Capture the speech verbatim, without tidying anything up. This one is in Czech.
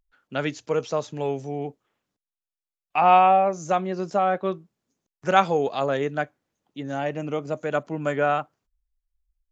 navíc podepsal smlouvu a za mě docela jako drahou, ale jednak i na jeden rok za pět a půl mega